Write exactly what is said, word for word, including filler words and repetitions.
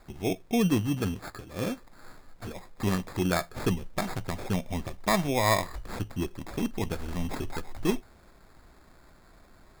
et au-dessus de nos scolaires. Alors, bien que cela se mot de passe, attention, on ne va pas voir ce qui est écrit pour des raisons de sécurité.